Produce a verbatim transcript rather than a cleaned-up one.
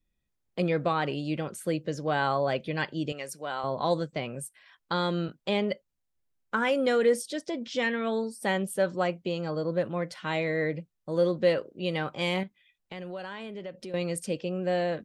in your body. You don't sleep as well, like you're not eating as well, all the things. Um, and I noticed just a general sense of like being a little bit more tired, a little bit, you know, eh. And what I ended up doing is taking the